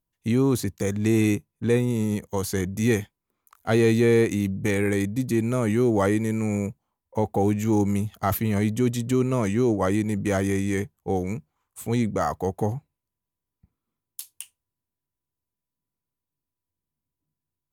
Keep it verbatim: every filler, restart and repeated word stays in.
yóò sì tẹ̀lé lẹ́yìn ọ̀sẹ̀ díẹ̀. Ayẹyẹ ìbẹ̀rẹ̀ ìdíje náà yóò wáyé nínú ọkọ̀ ojú omi. Àfihàn ijó jíjó náà yóò wáyé níbi ayẹyẹ ọ̀hún fún ìgbà àkọ́kọ́.